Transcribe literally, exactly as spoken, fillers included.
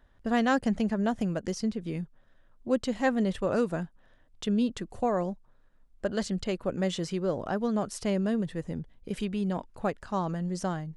But I now can think of nothing but this interview. Would to heaven it were over! To meet to quarrel! But let him take what measures he will, I will not stay a moment with him, if he be not quite calm and resigned.